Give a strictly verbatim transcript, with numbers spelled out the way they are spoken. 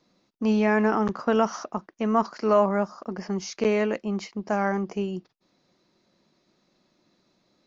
Ní dhearnadh an coilech ach imeacht láithreach agus an scéal a insean d'fhear an tí.